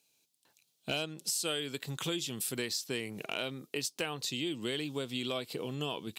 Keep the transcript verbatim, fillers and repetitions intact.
Um, so the conclusion for this thing, um, it's down to you really, whether you like it or not, because